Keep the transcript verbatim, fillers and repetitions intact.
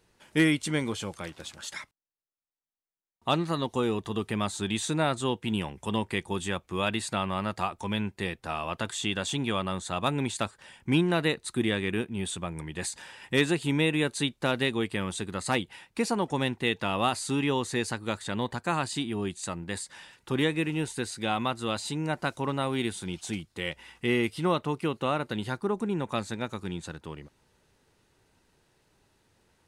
えー、一面ご紹介いたしました。あなたの声を届けますリスナーズオピニオン。この OK 工事アップはリスナーのあなた、コメンテーター、私田新業アナウンサー、番組スタッフみんなで作り上げるニュース番組です。えー、ぜひメールやツイッターでご意見をしてください。今朝のコメンテーターは数量政策学者の高橋洋一さんです。取り上げるニュースですが、まずは新型コロナウイルスについて、えー、昨日は東京都新たにひゃくろくにんの感染が確認されております。